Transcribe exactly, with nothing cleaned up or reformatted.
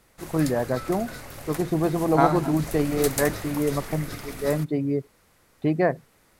खुल जाएगा। क्यों? क्योंकि सुबह सुबह लोगों हाँ को दूध चाहिए, ब्रेड चाहिए, मक्खन चाहिए, जैम चाहिए, ठीक है।